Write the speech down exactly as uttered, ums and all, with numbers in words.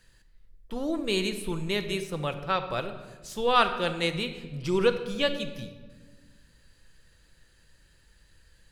तूं मेरी सुनने दी समर्था पर सुआल करने दी जुर्त कि'यां कीती?